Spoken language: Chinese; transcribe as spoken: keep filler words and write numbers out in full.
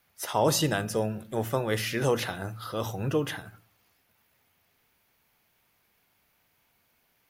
曹溪南宗又分为石头禅和洪州禅。